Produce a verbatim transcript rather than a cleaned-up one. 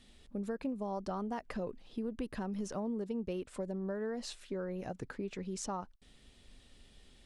When Verkenval donned that coat, he would become his own living bait for the murderous fury of the creature he saw.